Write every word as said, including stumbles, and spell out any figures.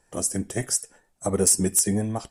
aus dem Text, aber das Mitsingen macht